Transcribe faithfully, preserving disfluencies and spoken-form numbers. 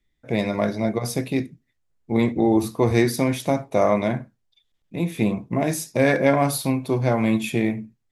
pena, mas o negócio é que o- os Correios são estatal, né? Enfim, mas é, é um assunto realmente